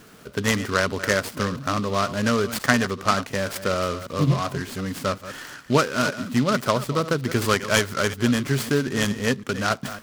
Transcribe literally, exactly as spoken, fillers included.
the name Drabblecast thrown around a lot, and I know it's kind of a podcast of, of mm-hmm. authors doing stuff. What uh, do you want to tell us about that? Because like I've I've been interested in it, but not